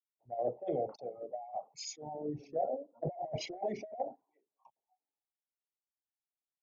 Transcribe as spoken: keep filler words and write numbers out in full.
know a thing or two about Shirley Shadow. About Shirley Shadow?